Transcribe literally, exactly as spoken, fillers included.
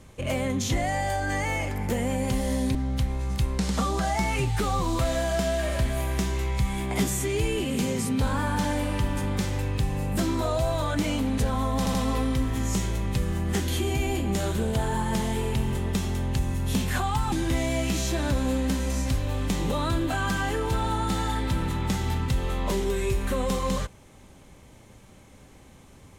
Angelic band, awake, O earth, and see His might. The morning dawns, the King of light. He called nations one by one. Awake, O